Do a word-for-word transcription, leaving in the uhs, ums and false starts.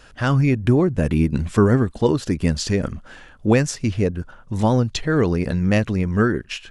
how he adored that Eden forever closed against him, whence he had voluntarily and madly emerged.